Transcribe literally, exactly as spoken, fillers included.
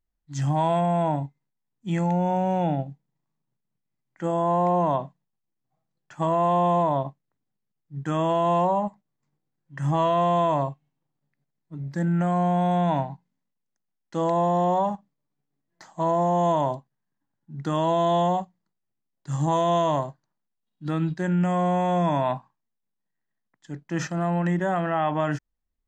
ঝ ঞ ট ঠ ড ঢ দন ত থ দ ধ দন্তে ন। ছোট্ট সোনামণিরা আমরা আবার